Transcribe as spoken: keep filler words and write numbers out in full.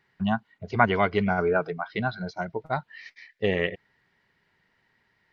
Encima llegó aquí en Navidad, ¿te imaginas? En esa época. Eh,